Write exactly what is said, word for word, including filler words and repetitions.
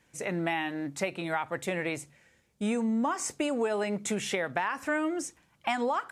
In men taking your opportunities, you must be willing to share bathrooms and locker